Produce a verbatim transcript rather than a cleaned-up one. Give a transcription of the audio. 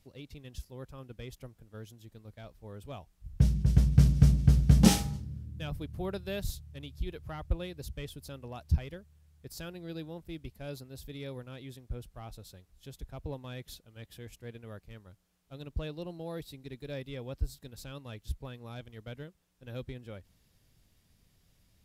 eighteen inch floor tom to bass drum conversions you can look out for as well. Now if we ported this and E Q'd it properly, the space would sound a lot tighter. It's sounding really woofy because in this video we're not using post-processing. It's just a couple of mics, a mixer, straight into our camera. I'm going to play a little more so you can get a good idea what this is going to sound like just playing live in your bedroom, and I hope you enjoy.